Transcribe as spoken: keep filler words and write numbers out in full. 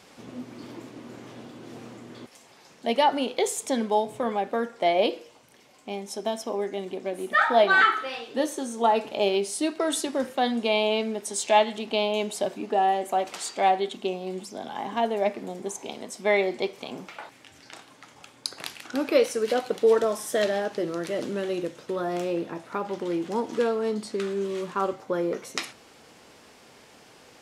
They got me Istanbul for my birthday, and so that's what we're going to get ready to play now. This is like a super, super fun game. It's a strategy game, so if you guys like strategy games, then I highly recommend this game. It's very addicting. Okay, so we got the board all set up, and we're getting ready to play. I probably won't go into how to play it, 'cause it's